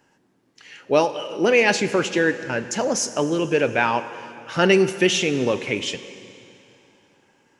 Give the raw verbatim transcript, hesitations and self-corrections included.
Well, let me ask you first, Jared, uh, tell us a little bit about hunting fishing location.